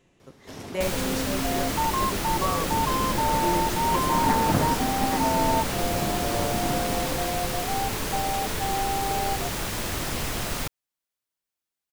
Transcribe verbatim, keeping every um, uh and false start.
내 중심을 기록하는 이는 주께서 땅과 심판하시는